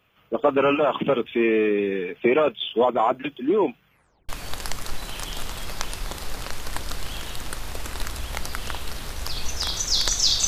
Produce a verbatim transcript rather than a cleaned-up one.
لا قدر الله خسرت في في رادس وهذا عدلت اليوم.